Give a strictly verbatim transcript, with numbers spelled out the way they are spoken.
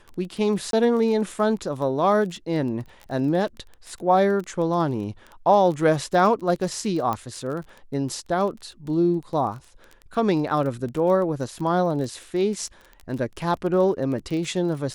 we came suddenly in front of a large inn, and met Squire Trelawney, all dressed out like a sea officer, in stout blue cloth, coming out of the door with a smile on his face and a capital imitation of a